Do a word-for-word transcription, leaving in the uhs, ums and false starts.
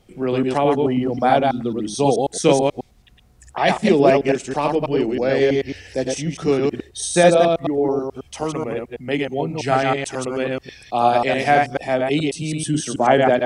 really probably no matter the result. So I feel like there's probably a way that you could set up your tournament, make it one giant tournament, uh, and have have eight teams who survive that